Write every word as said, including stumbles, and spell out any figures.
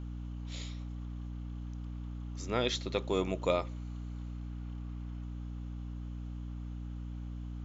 знаешь что такое мука